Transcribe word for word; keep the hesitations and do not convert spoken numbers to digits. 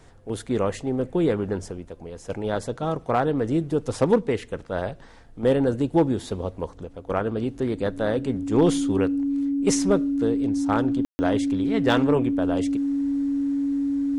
उसकी रोशनी में कोई एविडेंस अभी तक मुयस्सर नहीं आ सका। और कुरान मजीद जो तसव्वुर पेश करता है मेरे नज़दीक वो भी उससे बहुत मुख्तलिफ है। कुरान मजीद तो ये कहता है कि जो सूरत इस वक्त इंसान की पैदाइश के लिए, जानवरों की पैदाइश के लिए